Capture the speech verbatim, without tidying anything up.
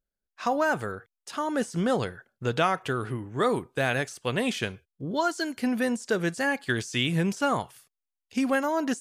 However, Thomas Miller, the doctor who wrote that explanation, wasn't convinced of its accuracy himself. He went on to